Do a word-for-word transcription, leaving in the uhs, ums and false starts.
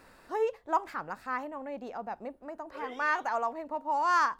เฮ้ยลองถามราคาให้น้องหน่อยดีเอาแบบไม่ไม่ต้องแพงมากแต่เอาร้องเพลงเพราะๆอ่ะ